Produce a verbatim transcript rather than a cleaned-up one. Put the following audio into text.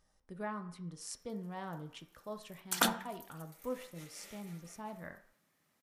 The ground seemed to spin round, and she closed her hand tight on a bush that was standing beside her.